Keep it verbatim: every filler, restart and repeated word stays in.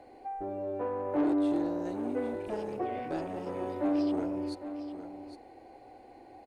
Would you leave like back?